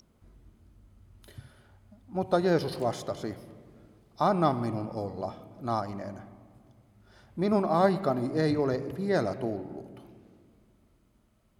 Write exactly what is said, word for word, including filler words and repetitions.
Mutta Jeesus vastasi, anna minun olla, nainen. Minun aikani ei ole vielä tullut.